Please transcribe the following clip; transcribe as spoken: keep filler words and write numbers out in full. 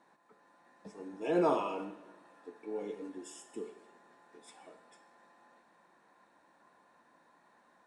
From then on, the boy understood his heart.